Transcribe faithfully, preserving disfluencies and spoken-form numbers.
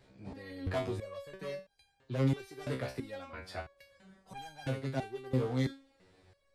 del campus de Albacete, la Universidad de Castilla-La Mancha. Julián García, ¿qué tal? Bienvenido, muy